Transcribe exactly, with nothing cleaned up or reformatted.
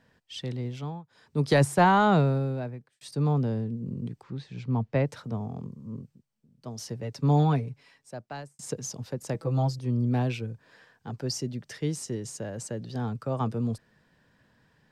chez les gens. Donc il y a ça, euh, avec justement, de, du coup, je m'empêtre dans, dans ces vêtements et ça passe. Ça, en fait, ça commence d'une image un peu séductrice et ça, ça devient un corps un peu monstrueux.